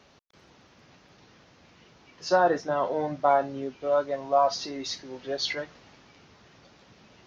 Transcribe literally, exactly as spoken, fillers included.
The site is now owned by Newburgh and Lost City School District.